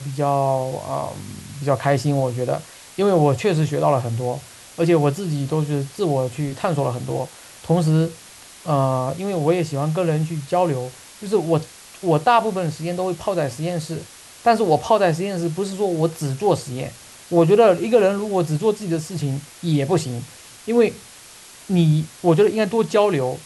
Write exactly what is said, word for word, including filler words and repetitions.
比较呃比较开心，我觉得，因为我确实学到了很多，而且我自己都是自我去探索了很多。同时，呃，因为我也喜欢跟人去交流，就是我我大部分时间都会泡在实验室，但是我泡在实验室不是说我只做实验，我觉得一个人如果只做自己的事情也不行，因为你我觉得应该多交流。